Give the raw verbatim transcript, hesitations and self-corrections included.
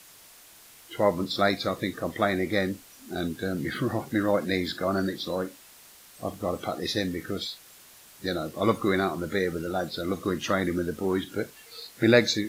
twelve months later, I think I'm playing again, and um, my, right, my right knee's gone, and it's like, I've got to pack this in because, you know, I love going out on the beer with the lads, I love going training with the boys, but my legs are